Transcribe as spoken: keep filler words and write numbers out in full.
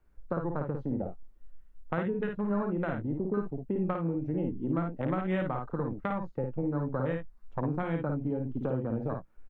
밝혔습니다. 바이든 대통령은 이날 미국을 국빈 방문 중인 에마뉘엘 마크롱 프랑스 대통령과의 정상회담 뒤연 기자회견에서